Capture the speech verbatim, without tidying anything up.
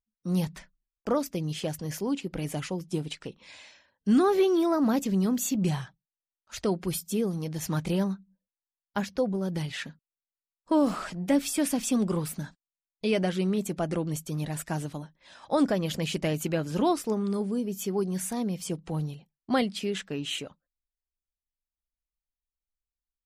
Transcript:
Нет, просто несчастный случай произошел с девочкой. Но винила мать в нем себя, что упустила, не досмотрела. А что было дальше? Ох, да все совсем грустно. Я даже Мите подробности не рассказывала. Он, конечно, считает себя взрослым, но вы ведь сегодня сами все поняли. Мальчишка еще.